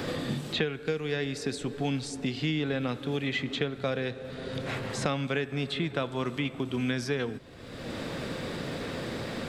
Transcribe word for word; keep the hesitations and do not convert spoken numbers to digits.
cel căruia îi se supun stihiile naturii și cel care s-a învrednicit a vorbi cu Dumnezeu.